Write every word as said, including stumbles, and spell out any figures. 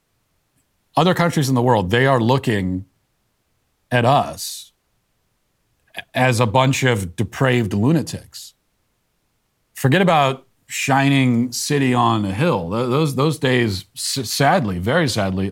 other countries in the world, they are looking at us as a bunch of depraved lunatics. Forget about shining city on a hill. Those, those days, sadly, very sadly,